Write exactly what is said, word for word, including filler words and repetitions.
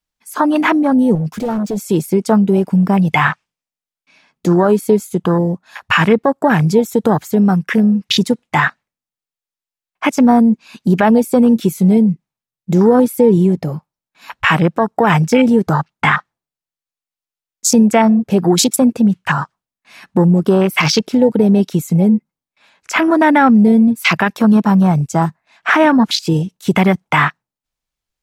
성인 한 명이 웅크려 앉을 수 있을 정도의 공간이다. 누워있을 수도 발을 뻗고 앉을 수도 없을 만큼 비좁다. 하지만 이 방을 쓰는 기수는 누워있을 이유도 발을 뻗고 앉을 이유도 없다. 신장 백오십 센티미터, 몸무게 사십 킬로그램의 기수는 창문 하나 없는 사각형의 방에 앉아 하염없이 기다렸다.